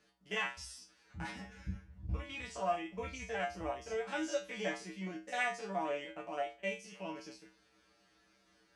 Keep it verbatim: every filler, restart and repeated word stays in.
Yes! Boogie decide, Boogie's dare to ride. So hands up for yes if you would dare to ride a bike eighty kilometers per